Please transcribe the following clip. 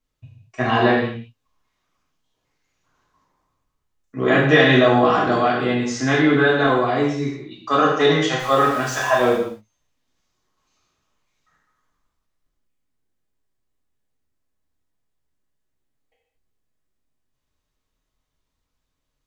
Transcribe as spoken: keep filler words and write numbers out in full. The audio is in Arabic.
كان عالمي. بجد يعني لو لو يعني السيناريو ده لو عايز يتكرر تاني مش هيتكرر بنفس الحلاوة دي.